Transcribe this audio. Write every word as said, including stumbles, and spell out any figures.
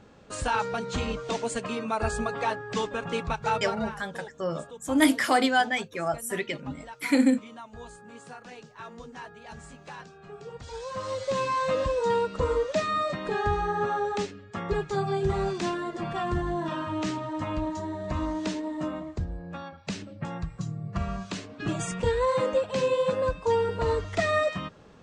さパンチとこさぎマラスマガッドペルティパカって思う感覚とそんなに変わりはない気はするけどね。